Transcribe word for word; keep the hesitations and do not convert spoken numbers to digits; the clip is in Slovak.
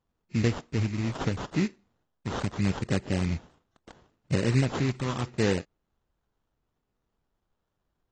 bez pohybových častí, ostatní nečekatelné. Označujú to ako